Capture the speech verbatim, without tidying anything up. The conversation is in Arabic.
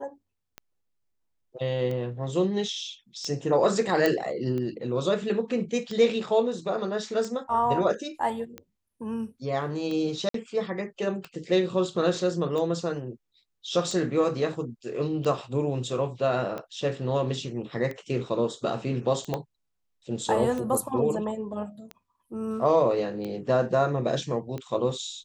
آه ما اظنش، بس انت لو قصدك على ال... ال... الوظائف اللي ممكن تتلغي خالص بقى ملهاش لازمه اه، دلوقتي، ايوه. امم. يعني شايف في حاجات كده ممكن تتلغي خالص ملهاش لازمه، اللي هو مثلا الشخص اللي بيقعد ياخد امضى حضور وانصراف ده، شايف ان هو مشي من حاجات كتير خلاص، بقى فيه البصمه في ايوه، انصراف البصمة من وحضور. زمان برضو. امم. اه يعني ده ده ما بقاش موجود خلاص.